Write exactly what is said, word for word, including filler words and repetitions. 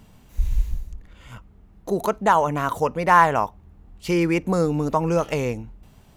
กูก็เดาอนาคตไม่ได้หรอกชีวิตมึงมึงต้องเลือกเอง